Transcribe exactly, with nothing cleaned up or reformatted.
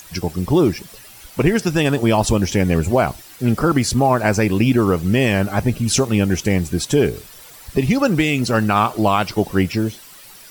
logical conclusion. But here's the thing I think we also understand there as well. I mean, Kirby Smart, as a leader of men, I think he certainly understands this too. That human beings are not logical creatures.